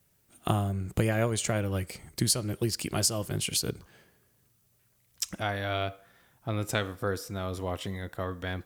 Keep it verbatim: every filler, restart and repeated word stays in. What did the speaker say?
Um, but yeah, I always try to like do something to at least keep myself interested. I, uh, I'm the type of person that was watching a cover band